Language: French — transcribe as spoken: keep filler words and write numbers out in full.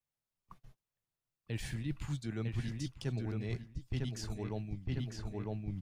Elle fut l'épouse de l'homme politique camerounais Félix Roland Moumi.